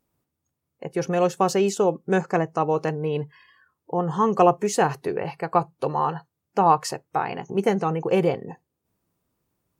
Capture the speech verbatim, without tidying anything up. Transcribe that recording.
Et jos meillä olisi vaan se iso möhkäletavoite, niin on hankala pysähtyä ehkä katsomaan taaksepäin, että miten tämä on niin kuin edennyt.